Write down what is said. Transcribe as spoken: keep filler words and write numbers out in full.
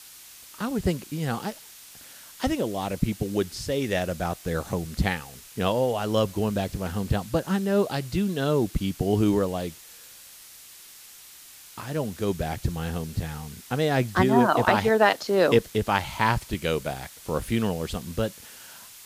I would think, you know, I I think a lot of people would say that about their hometown. You know, oh, I love going back to my hometown. But I know, I do know people who are like, I don't go back to my hometown. I mean, I do. I know, if I, I hear that too. If if I have to go back for a funeral or something, but